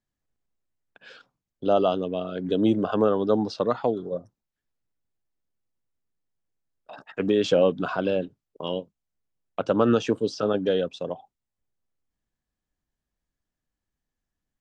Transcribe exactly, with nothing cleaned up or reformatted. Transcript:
لا لا انا بقى جميل محمد رمضان بصراحه. وحبيشه اه ابن حلال. اه اتمنى اشوفه السنه الجايه بصراحه.